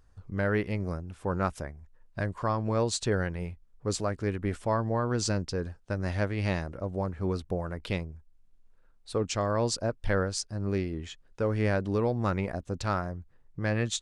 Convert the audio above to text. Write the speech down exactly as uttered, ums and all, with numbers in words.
Merry England for nothing, and Cromwell's tyranny was likely to be far more resented than the heavy hand of one who was born a king. So Charles at Paris and Liege, though he had little money at the time, managed